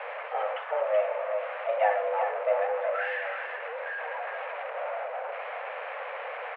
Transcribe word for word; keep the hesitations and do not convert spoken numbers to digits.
également des mètres gauche.